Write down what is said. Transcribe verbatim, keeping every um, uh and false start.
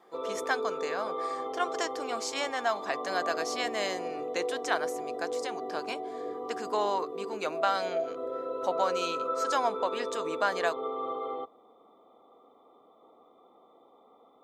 뭐 비슷한 건데요. 트럼프 대통령 씨엔엔하고 갈등하다가 씨엔엔 내쫓지 않았습니까? 취재 못하게. 근데 그거 미국 연방 법원이 수정헌법 일 조 위반이라고